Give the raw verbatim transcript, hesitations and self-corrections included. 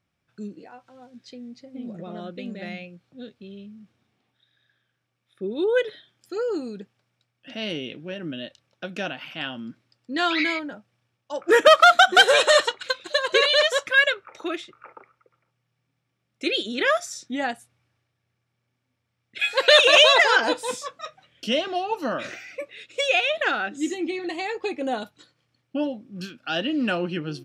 ooh yeah, ching ching, walla bing bang. Ooh yeah. Food? Food. Hey, wait a minute. I've got a ham. No, no, no. Oh. Did he just kind of push? Did he eat us? Yes. He ate us! Game over! He ate us! You didn't give him the ham quick enough. Well, I didn't know he was